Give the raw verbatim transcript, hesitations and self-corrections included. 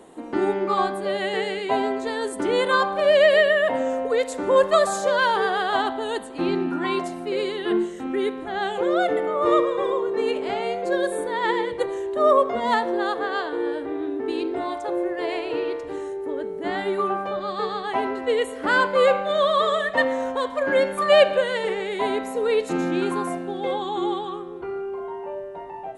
Whom God's angels did appear, which put the shepherds in great fear. Prepare and go, the angel said, to Bethlehem, be not afraid, for there you'll find this happy morn, a princely babe, sweet Jesus born.